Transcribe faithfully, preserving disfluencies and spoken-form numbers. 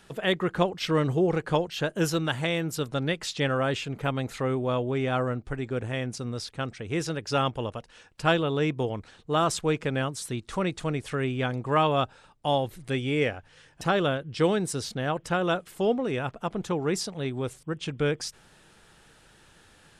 Agriculture and horticulture is in the hands of the next generation coming through while we are in pretty good hands in this country. Here's an example of it. Taylor Leaborn last week announced the twenty twenty-three Young Grower of the Year. Taylor joins us now. Taylor, formerly up, up until recently with Richard Burke's